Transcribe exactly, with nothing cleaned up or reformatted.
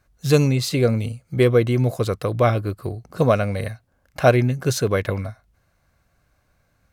जोंनि सिगांनि बेबायदि मख'जाथाव बाहागोखौ खोमानांनाया थारैनो गोसो बायथावना।